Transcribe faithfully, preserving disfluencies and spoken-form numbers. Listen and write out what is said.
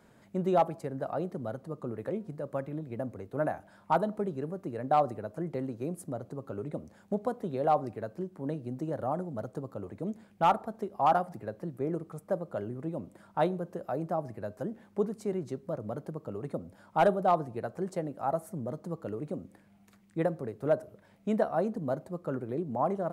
இந்தியாவைச் சேர்ந்த ஐந்து மருத்துவக் கல்லூரிகள் இந்த பட்டியலில் இடம் பிடித்துள்ளன. அதன்படி இருபத்தி இரண்டாவது இடத்தில் டெல்லி எய்ம்ஸ் மருத்துவக் கல்லூரியும், முப்பத்தி ஏழாவது இடத்தில் புனே இந்திய ராணுவ மருத்துவக் கல்லூரியும், நாற்பத்தி ஆறாவது இடத்தில் வேலூர் கிறிஸ்தவ கல்லூரியும், ஐம்பத்து ஐந்தாவது இடத்தில் புதுச்சேரி ஜிப்மர் மருத்துவக் கல்லூரியும், அறுபதாவது இடத்தில் சென்னை அரசு மருத்துவக் கல்லூரியும் இடம் பிடித்துள்ளது. இந்த ஐந்து மருத்துவக் கல்லூரிகளில் மாநில